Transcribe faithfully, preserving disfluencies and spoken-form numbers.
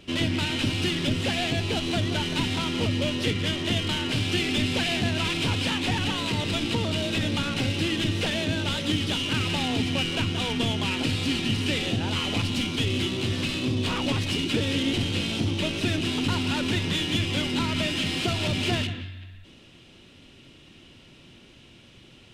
In my demon said the way that I put the chicken in my demon said I cut your head off and put it in my demon said I use your eyeballs but not over my demon said I watch T V, I watch T V, but since I've been you, I've been so upset.